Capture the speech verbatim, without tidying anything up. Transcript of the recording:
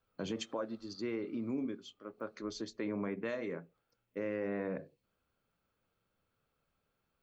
A gente pode dizer em números, para que vocês tenham uma ideia, é,